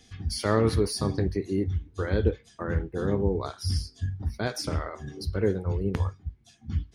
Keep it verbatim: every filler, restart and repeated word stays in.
Sorrows with something to eat bread are endurable less. A fat sorrow is better than a lean one.